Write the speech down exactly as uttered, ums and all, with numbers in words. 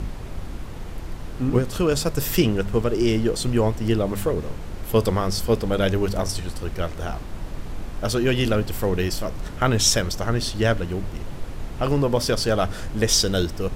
Mm. Och jag tror jag satte fingret på vad det är som jag inte gillar med Frodo. Förutom hans, förutom med Elijah Woods ansiktsuttryck och allt det här. Alltså jag gillar inte Frodo i svart. Han är sämst, han är så jävla jobbig. Han rundar bara ser så jävla ledsen ut och